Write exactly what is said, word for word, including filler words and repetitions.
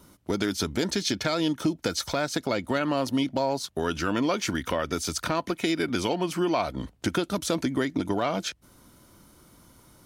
Whether it's a vintage Italian coupe that's classic like Grandma's meatballs or a German luxury car that's as complicated as Oma's rouladen, to cook up something great in the garage,